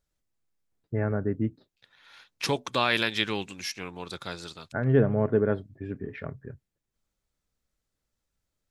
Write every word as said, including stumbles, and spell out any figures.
Kiana dedik. Çok daha eğlenceli olduğunu düşünüyorum orada Kaiser'dan. Bence de Morde biraz düz bir şampiyon.